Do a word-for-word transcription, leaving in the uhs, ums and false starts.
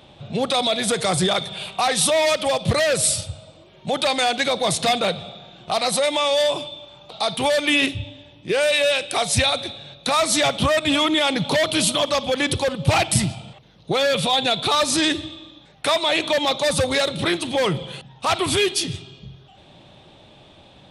Mtu amalize kazi yake. I saw watu wa press, mtu ameandika kwa Standard, anasema oh, Atuoli yeye kazi yake, kazi ya trade union court is not a political party. Wewe fanya kazi, kama iko makosa we are principled, hatufichi.